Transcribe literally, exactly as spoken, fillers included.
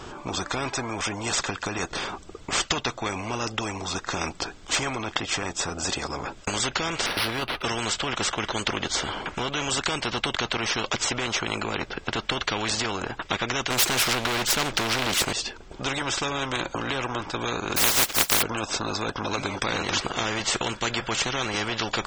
музыкантами уже несколько лет. Что такое молодой музыкант? Чем он отличается от зрелого? Музыкант живет ровно столько, сколько он трудится. Молодой музыкант — это тот, который еще от себя ничего не говорит. Это тот, кого сделали. А когда ты начинаешь уже говорить сам, ты уже личность. Другими словами, Лермонтова вернется назвать молодым поэтом. Конечно. А ведь он погиб очень рано. Я видел, как